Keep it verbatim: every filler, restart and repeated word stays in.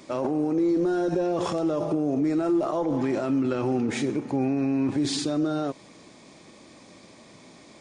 أروني ماذا خلقوا من الأرض أم لهم شرك في السماء